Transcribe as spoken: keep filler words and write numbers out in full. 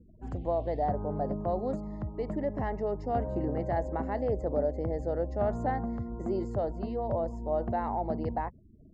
واقع در گنبد کاووس به طول پنجاه و چهار کیلومتر از محل اعتبارات هزار و چهارصد زیرسازی و آسفالت و آماده بخش